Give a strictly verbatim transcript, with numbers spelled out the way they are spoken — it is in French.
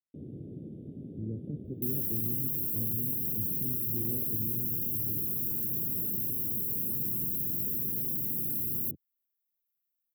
Il y a quatre doigts au nombre avant et cinq doigts au nombre après.